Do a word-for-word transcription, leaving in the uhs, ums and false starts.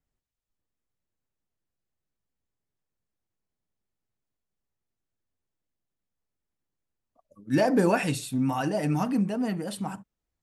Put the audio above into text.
لعب وحش، المع- لا، المهاجم ده ما بيبقاش محطوط